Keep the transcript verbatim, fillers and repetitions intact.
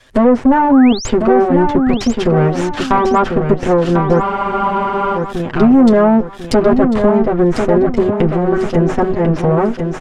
There is no need to go into particulars on Marco Petrovna. Do you know to what a point of insanity evolves and sometimes love?